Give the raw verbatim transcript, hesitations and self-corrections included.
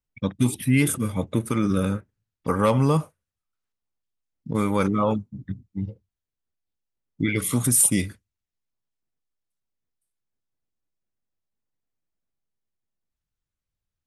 يحطوه في سيخ ويحطوه في ال- في الرملة ويولعوا ويلفوه في السيخ.